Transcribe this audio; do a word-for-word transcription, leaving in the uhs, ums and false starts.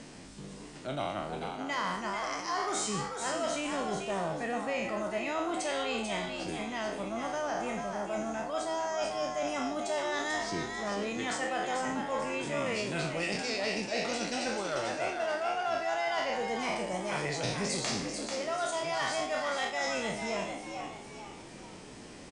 No, no, no. No, no, algo sí, algo sí nos gustaba. Pero en fin, como teníamos muchas líneas, al final, cuando no daba tiempo, pero cuando una cosa es que tenías muchas ganas, sí, las líneas se pactaban un poquillo y... No se puede, es que hay, hay cosas que no se pueden aguantar. Sí, pero luego lo peor era que te tenías que callar. Eso, eso sí. Y luego salía la gente por la calle y decía...